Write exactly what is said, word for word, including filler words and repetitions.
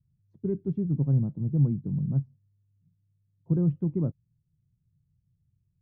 スプレッドシートとかにまとめてもいいと思います。これをしておけば